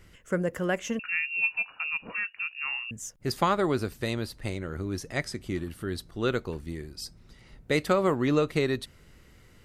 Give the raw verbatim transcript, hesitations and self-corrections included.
From the collection... His father was a famous painter who was executed for his political views. Beethoven relocated to